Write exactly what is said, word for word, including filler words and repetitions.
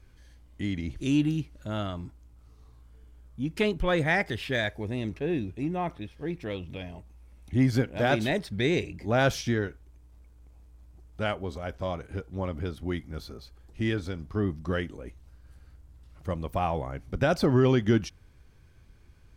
Edie. Edie. Um, you can't play hack-a-shack with him, too. He knocked his free throws down. He's at, that's, I mean, that's big. Last year, that was, I thought, it hit one of his weaknesses. He has improved greatly from the foul line. But that's a really good